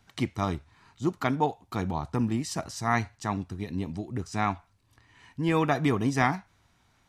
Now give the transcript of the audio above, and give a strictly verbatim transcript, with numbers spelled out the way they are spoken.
kịp thời, giúp cán bộ cởi bỏ tâm lý sợ sai trong thực hiện nhiệm vụ được giao. Nhiều đại biểu đánh giá,